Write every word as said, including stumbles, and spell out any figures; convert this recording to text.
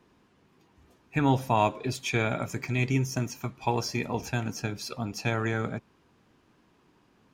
Himmelfarb is chair of the Canadian Centre for Policy Alternatives Ontario.